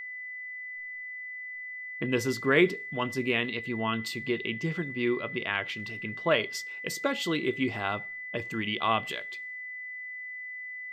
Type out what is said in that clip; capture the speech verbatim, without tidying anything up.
And this is great, once again, if you want to get a different view of the action taking place, especially if you have a three D object.